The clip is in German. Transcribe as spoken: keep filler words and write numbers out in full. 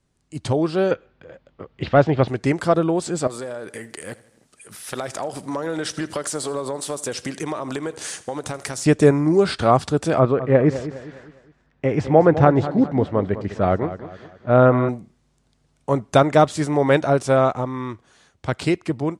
Itoje, ich weiß nicht, was mit dem gerade los ist. Also er, er, er vielleicht auch mangelnde Spielpraxis oder sonst was. Der spielt immer am Limit. Momentan kassiert der nur Straftritte. Also er ist, er ist momentan nicht gut, muss man wirklich sagen. Ähm, und dann gab es diesen Moment, als er am Paket gebunden